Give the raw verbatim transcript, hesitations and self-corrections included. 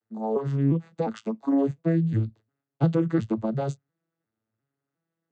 головы, так что кровь пойдет, а только что подаст.